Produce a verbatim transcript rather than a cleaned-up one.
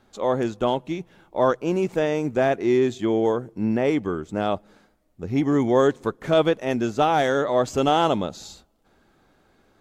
or his donkey, or anything that is your neighbor's. Now, the Hebrew words for covet and desire are synonymous.